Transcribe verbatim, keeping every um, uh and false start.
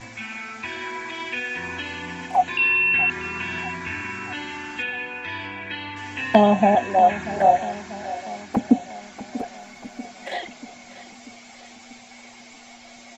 Ajá, no, no.